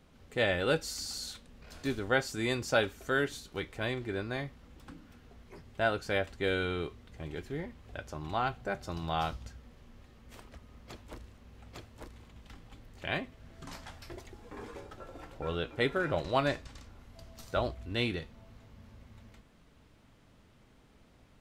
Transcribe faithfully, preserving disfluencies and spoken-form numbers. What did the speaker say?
Okay, let's do the rest of the inside first. Wait, can I even get in there? That looks like I have to go... Can I go through here? That's unlocked. That's unlocked. Okay. Toilet paper. Don't want it. Don't need it.